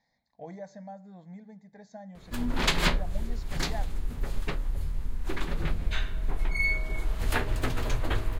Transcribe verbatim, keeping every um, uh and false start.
Hoy, hace más de dos mil veintitrés años, se cumple una día muy especial.